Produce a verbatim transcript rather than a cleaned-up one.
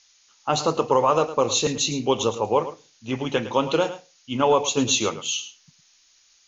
Ha estat aprovada per cent cinc vots a favor, divuit en contra i nou abstencions.